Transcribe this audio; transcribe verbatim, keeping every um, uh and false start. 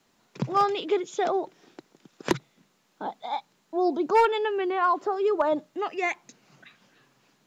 Well, I need to get it set up. Right there. We'll be going in a minute, I'll tell you when. Not yet.